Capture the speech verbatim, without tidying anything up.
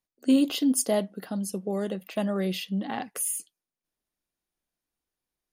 Leech instead becomes a ward of Generation X.